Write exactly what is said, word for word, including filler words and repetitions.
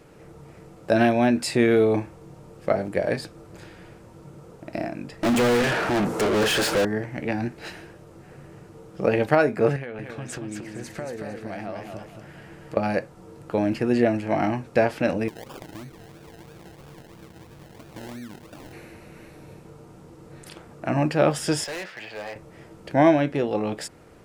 Then I went to Five Guys and enjoyed a delicious burger again. Like, I probably go there like once a week. It's probably bad for my health. But going to the gym tomorrow, definitely. I don't know what else to say for today. Tomorrow might be a little exciting.